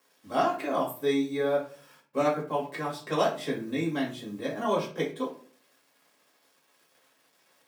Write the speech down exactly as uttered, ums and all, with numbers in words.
Barker off the uh, Barker podcast collection. He mentioned it and I was picked up